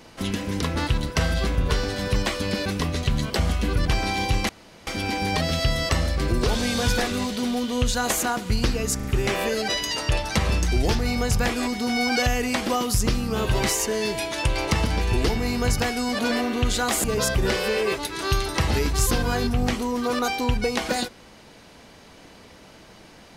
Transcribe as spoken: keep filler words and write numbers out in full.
O homem mais velho do mundo já sabia escrever. O homem mais velho do mundo era igualzinho a você. O homem mais velho do mundo já sabia escrever. Veio de São Raimundo, Nonato bem perto.